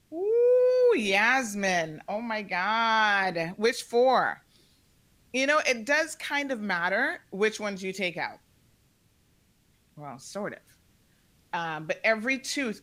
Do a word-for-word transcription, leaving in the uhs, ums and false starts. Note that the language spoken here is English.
Ooh, Yasmin. Oh my God. Which four? You know, it does kind of matter which ones you take out. Well, sort of. Um, but every tooth